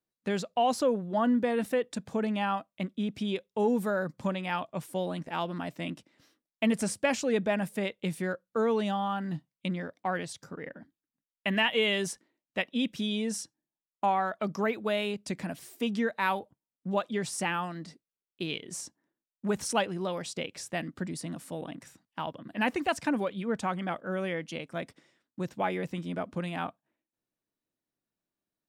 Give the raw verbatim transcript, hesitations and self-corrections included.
There's also one benefit to putting out an E P over putting out a full-length album, I think. And it's especially a benefit if you're early on in your artist career. And that is that E Ps are a great way to kind of figure out what your sound is with slightly lower stakes than producing a full-length album. And I think that's kind of what you were talking about earlier, Jake, like with why you were thinking about putting out